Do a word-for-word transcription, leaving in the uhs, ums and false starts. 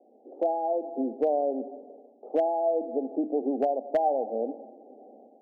crowds, he's drawing crowds and people who want to follow him.